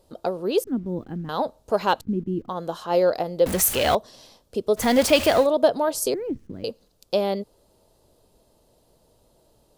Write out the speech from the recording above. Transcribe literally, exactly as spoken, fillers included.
a reasonable amount, perhaps maybe on the higher end of the scale, people tend to take it a little bit more seriously. And